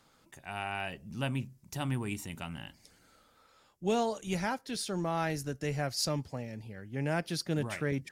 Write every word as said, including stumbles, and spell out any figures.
Uh, let me tell me what you think on that. Well, you have to surmise that they have some plan here. You're not just going right. to trade